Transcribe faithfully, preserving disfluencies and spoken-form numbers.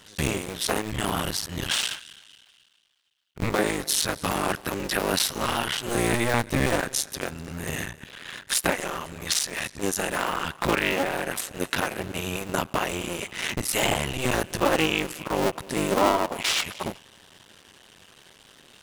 ты замерзнешь. Быть саппортом — дело сложное и ответственное. Встаем ни свет ни заря, курьеров накорми, напои, зелья твори, фрукты и овощи купи.